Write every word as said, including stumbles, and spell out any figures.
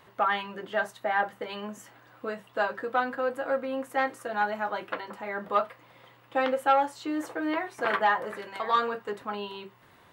buying the Just Fab things with the coupon codes that were being sent, so now they have like an entire book trying to sell us shoes from there, so that is in there, along with the twenty